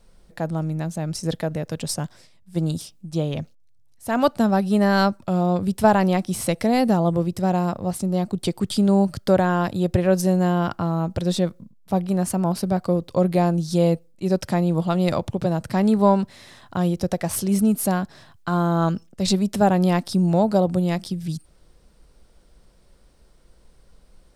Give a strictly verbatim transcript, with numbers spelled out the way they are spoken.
Kadlami navzájom si zrkadlia to, čo sa v nich deje. Samotná vagína uh, vytvára nejaký sekret alebo vytvára vlastne nejakú tekutinu, ktorá je prirodzená, a pretože vagína sama o sebe ako orgán je, je to tkanivo, hlavne je obklopená tkanivom a je to taká sliznica, a takže vytvára nejaký mok alebo nejaký vít.